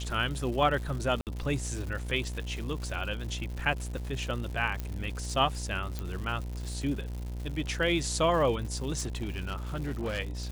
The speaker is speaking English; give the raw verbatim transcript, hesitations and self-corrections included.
times, the water comes out of the places in her face that she looks out of, and she pats the fish on the back and makes soft sounds with her mouth to soothe it. It betrays sorrow and solicitude in a hundred ways.